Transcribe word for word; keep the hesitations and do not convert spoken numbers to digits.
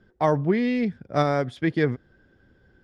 are we, uh, speaking of